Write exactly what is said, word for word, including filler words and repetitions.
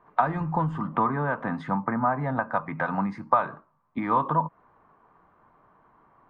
Hay un consultorio de atención primaria en la capital municipal y otro